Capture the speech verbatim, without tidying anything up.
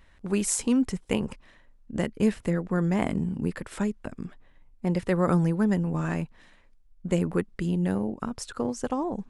We seem to think that if there were men, we could fight them, and if there were only women, why, they would be no obstacles at all.